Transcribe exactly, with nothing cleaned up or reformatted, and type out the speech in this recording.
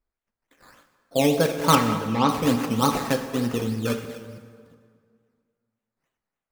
All that time, the mountains must have been getting ready.